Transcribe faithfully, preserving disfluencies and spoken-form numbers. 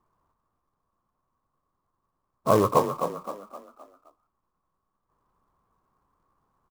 ايوه طبعا.